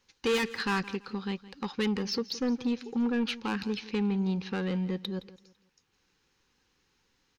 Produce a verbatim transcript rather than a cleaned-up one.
Der Krake korrekt, auch wenn das Substantiv umgangssprachlich feminin verwendet wird.